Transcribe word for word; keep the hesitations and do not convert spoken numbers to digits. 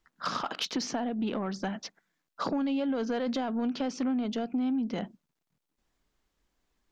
خاک تو سر بی ارزت. خونه یه لوزر جوون کسی رو نجات نمیده.